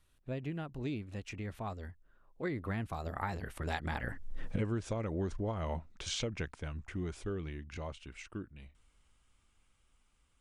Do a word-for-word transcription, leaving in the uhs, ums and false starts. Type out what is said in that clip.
But I do not believe that your dear father, or your grandfather either for that matter, ever thought it worthwhile to subject them to a thoroughly exhaustive scrutiny.